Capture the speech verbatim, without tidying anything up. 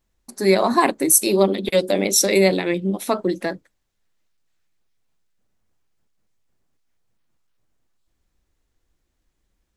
estudiabas artes y bueno, yo también soy de la misma facultad.